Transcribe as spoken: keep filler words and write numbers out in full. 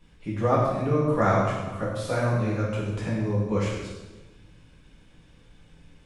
He dropped into a crouch and crept silently up to the tangle of bushes.